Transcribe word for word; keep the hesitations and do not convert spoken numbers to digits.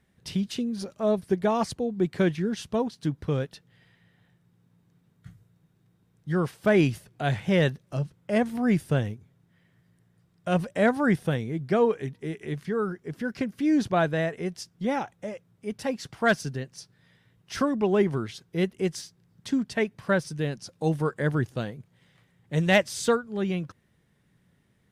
teachings of the gospel, because you're supposed to put your faith ahead of everything. Of everything. It go it, it, if you're if you're confused by that, it's yeah, it, it takes precedence. True believers, it it's to take precedence over everything. And that certainly includes